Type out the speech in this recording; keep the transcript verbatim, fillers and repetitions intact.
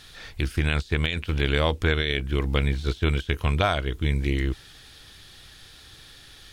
il finanziamento delle opere di urbanizzazione secondaria, quindi